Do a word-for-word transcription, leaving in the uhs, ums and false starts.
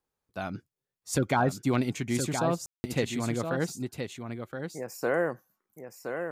them. So guys, um, do you want to introduce so yourselves? Guys, Nitish, you want to go first? Nitish, you want to go first? Yes, sir. Yes, sir.